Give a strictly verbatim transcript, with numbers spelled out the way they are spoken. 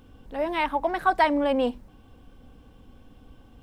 แล้วยังไงเขาก็ไม่เข้าใจมึงเลยนี่